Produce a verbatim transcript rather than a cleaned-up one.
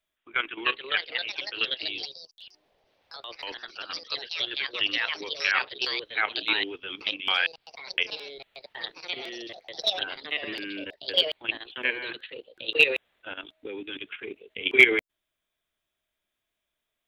We're going to look at the capabilities of um, specific things to work out how to deal with them in my life. Uh, and there's a point somewhere um, where we're going to create a query.